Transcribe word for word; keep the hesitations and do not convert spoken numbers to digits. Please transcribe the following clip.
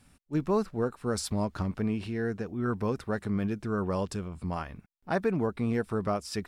We both work for a small company here that we were both recommended through a relative of mine. I've been working here for about six